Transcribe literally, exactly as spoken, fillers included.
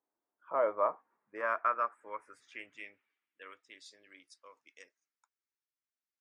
However, there are other forces changing the rotation rate of the Earth.